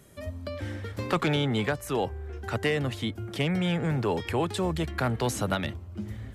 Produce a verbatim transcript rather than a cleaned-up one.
特ににがつを家庭の日県民運動協調月間と定め、